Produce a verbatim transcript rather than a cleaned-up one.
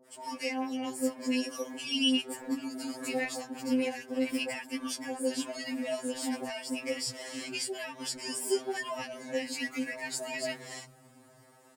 Responder aos nossos apelidos e quando tu tiveste a oportunidade de verificar, temos casas maravilhosas, fantásticas e esperamos que se para o ano a gente ainda cá esteja.